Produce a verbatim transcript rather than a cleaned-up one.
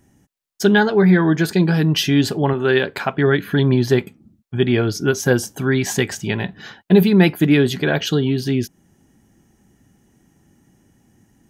So now that we're here, we're just going to go ahead and choose one of the copyright-free music videos that says three sixty in it. And if you make videos, you could actually use these